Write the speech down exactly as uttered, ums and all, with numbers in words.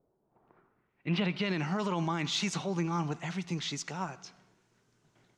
And yet again, in her little mind, she's holding on with everything she's got.